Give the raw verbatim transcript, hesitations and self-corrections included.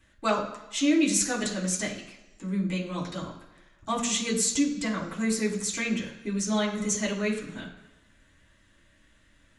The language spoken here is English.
Well, she only discovered her mistake, the room being rather dark, after she had stooped down close over the stranger, who was lying with his head away from her.